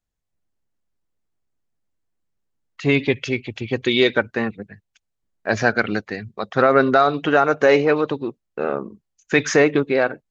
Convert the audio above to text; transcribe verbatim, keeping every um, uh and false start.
ठीक है ठीक है ठीक है, तो ये करते हैं फिर। ऐसा कर लेते हैं। मथुरा वृंदावन तो जाना तय ही है, वो तो फिक्स है, क्योंकि यार